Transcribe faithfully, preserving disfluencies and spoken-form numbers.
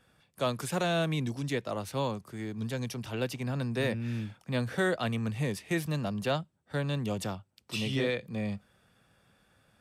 그러니까 그 사람이 누군지에 따라서 그 문장이 좀 달라지긴 하는데 음. 그냥 her 아니면 his, his는 남자, her는 여자 분에게 네.